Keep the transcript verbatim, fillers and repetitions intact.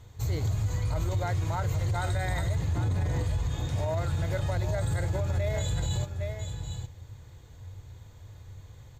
से हम लोग आज मार्च निकाल रहे हैं और नगर पालिका खरगोन ने